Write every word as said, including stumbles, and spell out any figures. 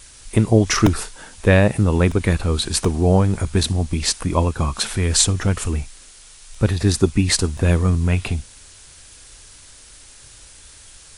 In all truth, there in the labor ghettos is the roaring, abysmal beast the oligarchs fear so dreadfully, but it is the beast of their own making.